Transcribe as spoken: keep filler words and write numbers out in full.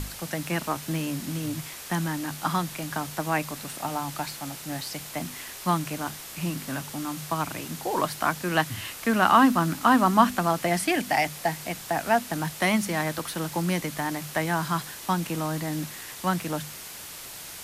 Kuten kerrot, niin, niin tämän hankkeen kautta vaikutusala on kasvanut myös sitten vankilahenkilökunnan pariin. Kuulostaa kyllä, kyllä aivan, aivan mahtavalta ja siltä, että, että välttämättä ensiajatuksella, kun mietitään, että jaha, vankiloiden, vankiloista